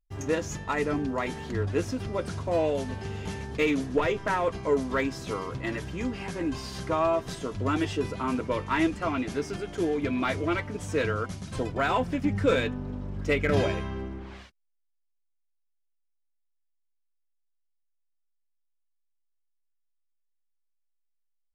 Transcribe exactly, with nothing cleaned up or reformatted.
this item right here. This is what's called a wipeout eraser, and if you have any scuffs or blemishes on the boat, I am telling you, this is a tool you might want to consider. So Ralph, if you could, take it away.